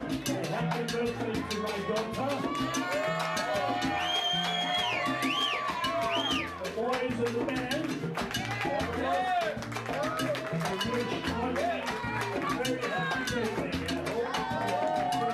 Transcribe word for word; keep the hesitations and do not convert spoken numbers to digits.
Happy birthday to my daughter. The boys and the men. I wish Connie a very happy birthday.